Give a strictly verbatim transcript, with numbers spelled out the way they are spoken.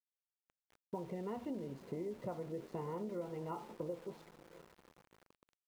One can imagine these two, covered with sand, running up the little stream.